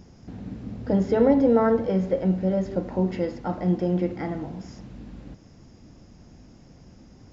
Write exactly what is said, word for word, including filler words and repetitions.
Consumer demand is the impetus for poachers of endangered animals.